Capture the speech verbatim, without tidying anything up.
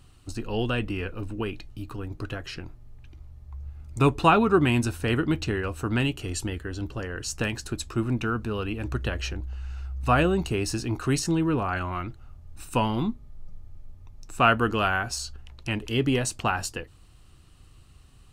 is the old idea of weight equaling protection. Though plywood remains a favorite material for many case makers and players thanks to its proven durability and protection, violin cases increasingly rely on foam, fiberglass, and A B S plastic.